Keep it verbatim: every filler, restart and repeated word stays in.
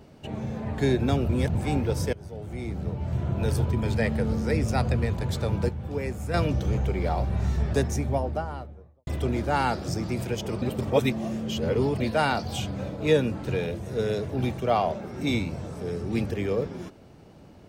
Que não tinha vindo a ser resolvido nas últimas décadas é exatamente a questão da coesão territorial, da desigualdade de oportunidades e de infraestruturas, oportunidades entre uh, o litoral e uh, o interior.